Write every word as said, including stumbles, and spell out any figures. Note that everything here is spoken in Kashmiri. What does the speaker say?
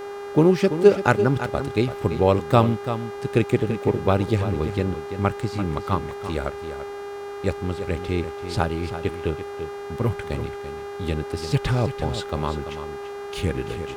کُنوُہ شیتھ تہٕ ارنمتھ پتہٕ گٔیہِ فُٹ بال کم تہٕ کرکٹن کوٚر واریاہن ؤرۍین مرکزی مقام اختیار، یتھ منٛز رٹے سارے ٹکٹہٕ برونٹھ کنہِ یِنہٕ تہٕ سٮ۪ٹھاہ پونٛسہٕ کماونٕچ کھیلہٕ لٔجہِ۔